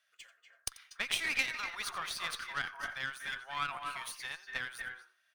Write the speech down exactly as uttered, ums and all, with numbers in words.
Make sure you're getting the WeScore C S correct. There's the one on Houston. There's